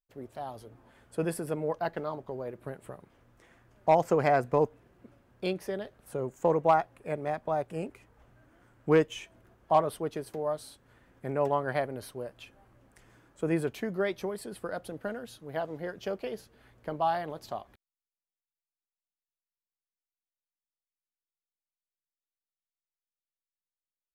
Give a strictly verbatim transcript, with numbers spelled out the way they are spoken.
three thousand. So this is a more economical way to print from. Also has both inks in it, so photo black and matte black ink, which auto switches for us and no longer having to switch. So these are two great choices for Epson printers. We have them here at Showcase. Come by and let's talk.